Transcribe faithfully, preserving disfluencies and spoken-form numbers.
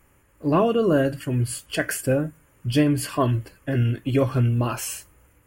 Lauda led from Scheckter, James Hunt and Jochen Mass.